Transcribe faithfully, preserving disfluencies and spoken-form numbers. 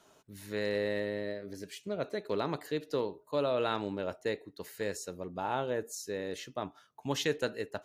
ו... וזה פשוט מרתק, עולם הקריפטו, כל העולם הוא מרתק, הוא תופס, אבל בארץ, שוב פעם, כמו שאת את